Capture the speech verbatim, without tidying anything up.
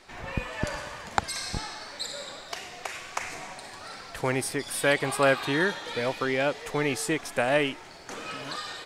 twenty-six seconds left here. Belfry up twenty-six to eight.